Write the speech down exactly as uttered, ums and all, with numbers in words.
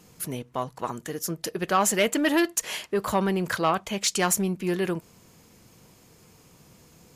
auf Nepal gewandert. Und über das reden wir heute. Willkommen im Klartext, Jasmin Bühler und